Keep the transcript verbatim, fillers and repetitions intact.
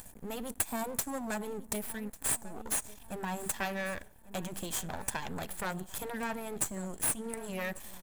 maybe ten to eleven different schools in my entire educational time, like from kindergarten to senior year.